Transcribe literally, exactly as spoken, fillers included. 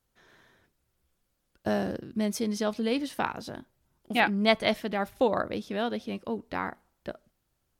uh, mensen in dezelfde levensfase. Of ja. net even daarvoor, weet je wel. Dat je denkt, oh, daar, dat,